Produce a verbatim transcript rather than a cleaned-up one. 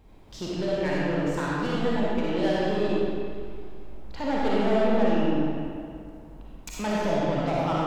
คิดเรื่องนั้นเรื่องสามที่ถ้ามันเป็นเรื่องที่ถ้ามันเป็นเรื่องมันมันส่งผลต่อความ